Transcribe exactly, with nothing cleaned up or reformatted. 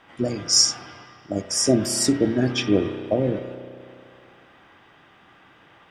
place, like some supernatural aura.